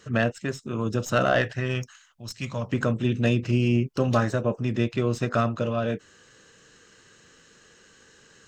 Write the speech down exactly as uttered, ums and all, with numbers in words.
maths के वो जब सर आए थे, उसकी कॉपी कंप्लीट नहीं थी, तुम भाई साहब अपनी देख के उसे काम करवा रहे